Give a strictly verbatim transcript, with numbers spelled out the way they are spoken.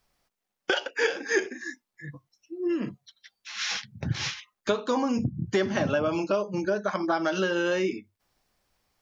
ก็ก็มึงเตรียมแผนอะไรไว้มึงก็มึงก็ทำตามนั้นเลย